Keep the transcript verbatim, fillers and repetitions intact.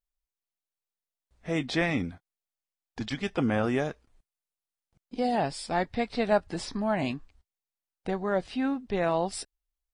Hey, Jane. Did you get the mail yet? Yes, I picked it up this morning. There were a few bills